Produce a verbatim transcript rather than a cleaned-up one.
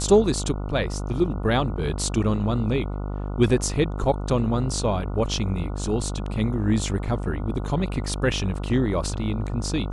Whilst all this took place, the little brown bird stood on one leg, with its head cocked on one side, watching the exhausted kangaroo's recovery with a comic expression of curiosity and conceit.